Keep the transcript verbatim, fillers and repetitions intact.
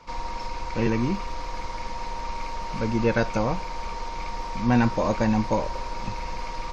Sekali lagi, bagi dia rata, memang nampak akan nampak